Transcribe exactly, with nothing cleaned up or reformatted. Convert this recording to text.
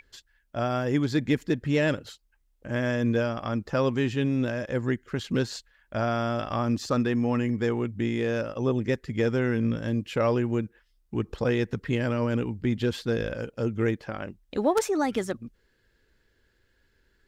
Uh, he was a gifted pianist. And uh, on television, uh, every Christmas, uh, on Sunday morning, there would be a, a little get-together, and, and Charlie would, would play at the piano, and it would be just a, a great time. What was he like as a